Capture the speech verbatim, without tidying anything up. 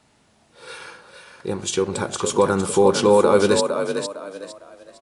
The Empress Children Tactical Squad and the Forge Lord over this.